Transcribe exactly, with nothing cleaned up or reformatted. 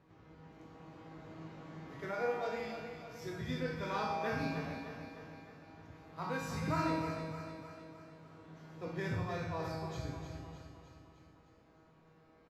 लेकिन अगर हमारी जिंदगी में कलाम नहीं है, हमने सीखा नहीं, तो फिर हमारे पास कुछ नहीं।